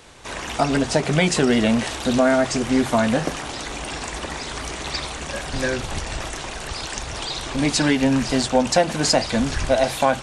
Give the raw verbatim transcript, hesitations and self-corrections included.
I'm going to take a meter reading with my eye to the viewfinder. No. The meter reading is one tenth of a second at f five